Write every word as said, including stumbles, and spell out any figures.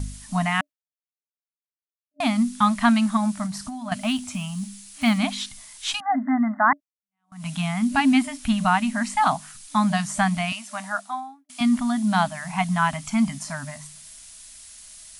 When asked on coming home from school at eighteen, finished, she had been invited now and again by Missus Peabody herself on those Sundays when her own invalid mother had not attended service.